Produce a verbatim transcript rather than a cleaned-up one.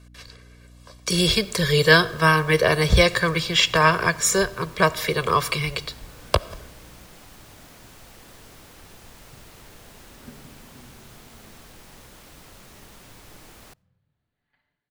Die Hinterräder waren mit einer herkömmlichen Starrachse an Blattfedern aufgehängt.